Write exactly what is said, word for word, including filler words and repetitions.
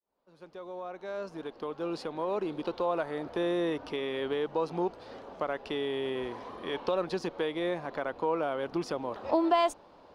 Soy Santiago Vargas, director de Dulce Amor, y invito a toda la gente que ve Boss Move para que eh, toda la noche se pegue a Caracol a ver Dulce Amor. Un beso.